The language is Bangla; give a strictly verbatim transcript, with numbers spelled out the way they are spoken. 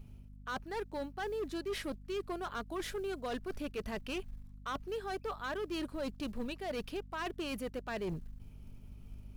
আপনার কোম্পানির যদি সত্যিই কোনো আকর্ষণীয় গল্প থেকে থাকে, আপনি হয়তো আরও দীর্ঘ একটি ভূমিকা রেখে পার পেয়ে যেতে পারেন।